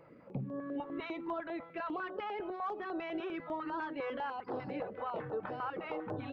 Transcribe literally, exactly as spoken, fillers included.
முத்தி கொடுக்க மாட்டேன் போதமே நீ போகாதேடா எதிர்பார்த்து பாடு